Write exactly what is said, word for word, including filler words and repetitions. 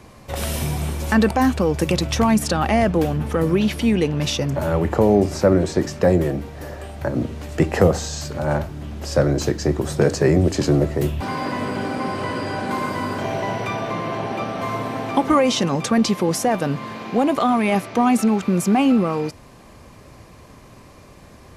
and a battle to get a TriStar airborne for a refuelling mission. Uh, we call seven oh six Damien um, because uh, seven and six equals thirteen, which is in the key. Operational twenty-four seven, one of R A F Brize Norton's main roles